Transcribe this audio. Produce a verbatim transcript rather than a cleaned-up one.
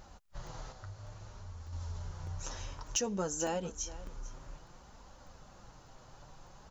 че базарить